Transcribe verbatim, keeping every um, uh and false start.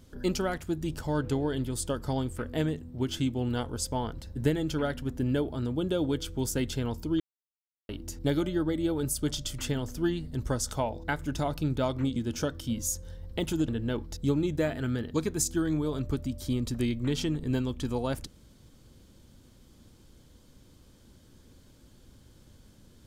Interact with the car door and you'll start calling for Emmett, which he will not respond. Then interact with the note on the window, which will say channel three. Now go to your radio and switch it to channel three and press call. After talking, dog meet you the truck keys. Enter the note. You'll need that in a minute. Look at the steering wheel and put the key into the ignition, and then look to the left.